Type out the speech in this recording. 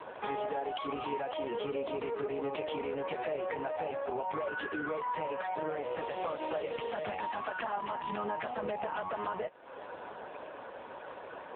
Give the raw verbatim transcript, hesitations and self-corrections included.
左切り開きギリギリくり抜け切り抜けフェイクなフェイスをブレイクイレイテイクストレイスでフォースライフ戦う戦う街の中冷めた頭で